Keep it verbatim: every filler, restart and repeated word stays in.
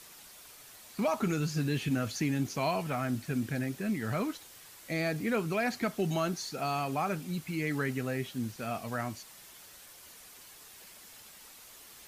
Welcome to this edition of Seen and Solved. I'm Tim Pennington, your host. And, you know, the last couple of months, uh, a lot of E P A regulations uh, around